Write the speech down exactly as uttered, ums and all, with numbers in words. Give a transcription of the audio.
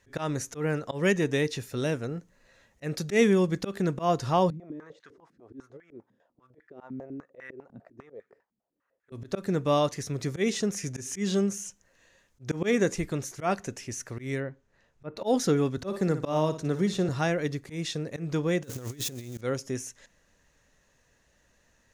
become a student already at the age of eleven, and today we will be talking about how he managed to fulfill his dream of becoming an academic. We'll be talking about his motivations, his decisions, the way that he constructed his career, but also we'll be talking about Norwegian higher education and the way that Norwegian universities